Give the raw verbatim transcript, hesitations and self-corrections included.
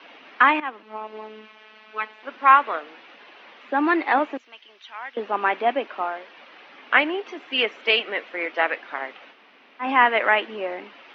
I have a problem. What's the problem? Someone else is making charges on my debit card. I need to see a statement for your debit card. I have it right here.